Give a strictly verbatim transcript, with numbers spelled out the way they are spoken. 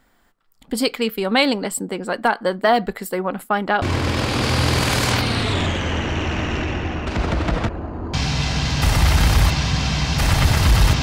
particularly for your mailing list and things like that. They're there because they want to find out.